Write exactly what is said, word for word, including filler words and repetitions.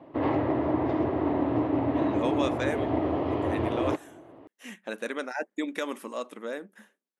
اللي هو فاهم، يعني اللي هو أنا تقريبًا قعدت يوم كامل في القطر فاهم؟